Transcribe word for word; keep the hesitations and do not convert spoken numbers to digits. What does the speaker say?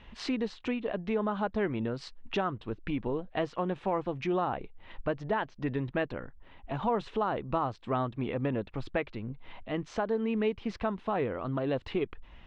See the street at the Omaha terminus jammed with people as on the fourth of July, but that didn't matter. A horsefly buzzed round me a minute prospecting, and suddenly made his campfire on my left hip.